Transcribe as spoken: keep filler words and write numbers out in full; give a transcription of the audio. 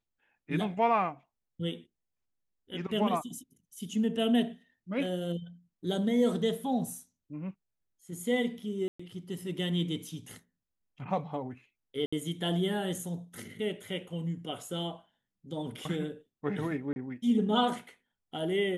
Et donc La- voilà. oui. Euh, Et donc permets- voilà. si, si- si tu me permets, Oui. euh, la meilleure défense, Mhm. c'est celle qui, qui te fait gagner des titres. Ah bah oui. Et les Italiens, ils sont très, très connus par ça. Donc, euh, Oui, oui, oui, oui. s'ils marquent, allez.